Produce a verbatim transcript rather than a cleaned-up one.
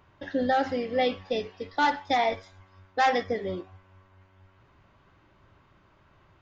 closely related to content relativity.